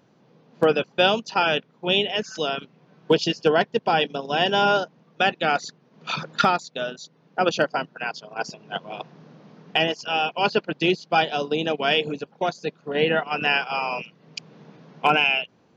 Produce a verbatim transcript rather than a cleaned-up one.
for the film titled Queen and Slim, which is directed by Milena Madgauskas. I'm not sure if I'm pronouncing her last name that well. And it's uh, also produced by Alina Way, who's of course the creator on that um, on that